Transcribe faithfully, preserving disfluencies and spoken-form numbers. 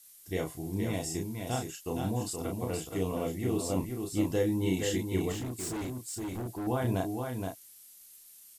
Стряв в мясе так, что монстра, порожденного вирусом и дальнейшей эволюцией, буквально